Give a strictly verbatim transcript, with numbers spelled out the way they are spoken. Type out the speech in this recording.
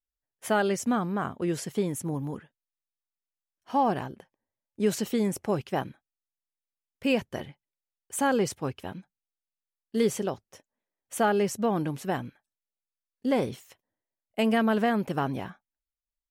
Sallys mamma och Josefins mormor. Harald, Josefins pojkvän. Peter, Sallys pojkvän. Liselott, Sallys barndomsvän. Leif, en gammal vän till Vanja.